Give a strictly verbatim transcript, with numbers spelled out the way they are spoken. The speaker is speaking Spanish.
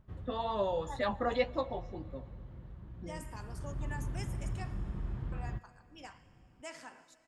Esto sea un proyecto conjunto. Ya estamos, con que nos ves, es que, mira, déjalos.